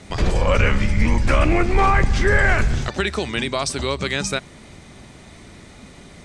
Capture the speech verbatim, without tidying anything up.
What have you done with my kids? A pretty cool mini boss to go up against that.